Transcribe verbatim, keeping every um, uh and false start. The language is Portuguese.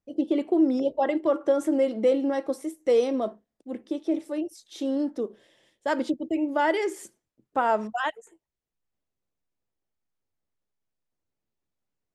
O que que ele comia, qual era a importância nele dele no ecossistema, por que que ele foi extinto, sabe, tipo, tem várias pá, várias